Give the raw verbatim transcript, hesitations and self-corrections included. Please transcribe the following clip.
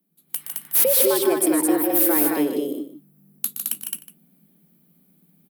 Fish market na every Friday.